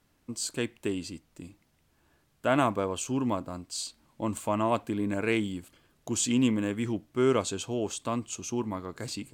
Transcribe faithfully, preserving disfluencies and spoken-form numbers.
tants käib teisiti. Tänapäeva surmatants on fanaatiline reiv, kus inimene vihub pöörases hoos tantsu surmaga käsikäes.